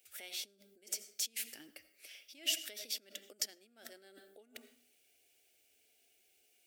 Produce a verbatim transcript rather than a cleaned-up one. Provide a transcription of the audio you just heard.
Sprechen mit Tiefgang. Hier spreche ich mit Unternehmerinnen und